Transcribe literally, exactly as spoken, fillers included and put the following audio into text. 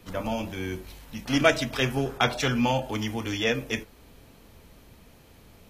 évidemment de, du climat qui prévaut actuellement au niveau de Yem. Et